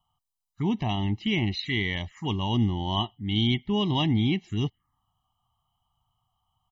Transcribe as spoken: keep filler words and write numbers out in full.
汝等见是富楼挪弥多罗尼子